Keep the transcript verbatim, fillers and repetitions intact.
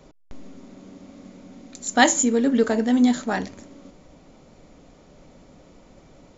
спасибо люблю когда меня хвалят